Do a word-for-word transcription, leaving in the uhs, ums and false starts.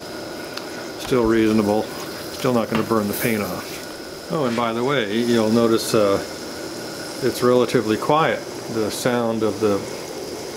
Still reasonable. Still not going to burn the paint off. Oh, and by the way, you'll notice uh, it's relatively quiet. The sound of the